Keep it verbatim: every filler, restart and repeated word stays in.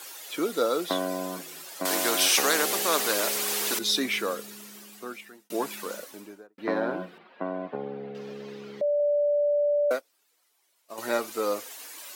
two of those, and go straight up above that to the C sharp, third string, fourth fret, and do that again. I'll have the